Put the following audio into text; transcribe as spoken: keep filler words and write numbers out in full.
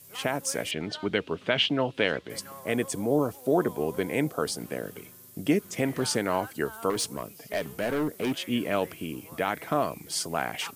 chat sessions with a professional therapist, and it's more affordable than in-person therapy. Get ten percent off your first month at betterhelp.com slash